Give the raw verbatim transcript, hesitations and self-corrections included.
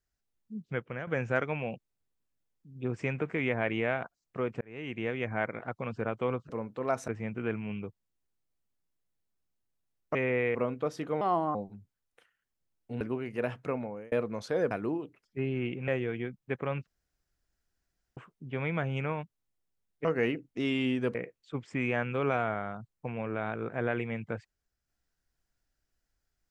Me pone a pensar como, yo siento que viajaría, aprovecharía y iría a viajar a conocer a todos los Pronto la sa- presidentes del mundo. Eh, pronto así como un- algo que quieras promover, no sé, de salud. sí, no, yo, yo de pronto, yo me imagino Ok, y de eh, subsidiando la, como la, la, la alimentación